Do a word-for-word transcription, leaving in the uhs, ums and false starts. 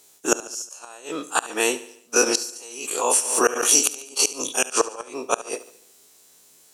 Last time I made the mistake of replicating a drawing by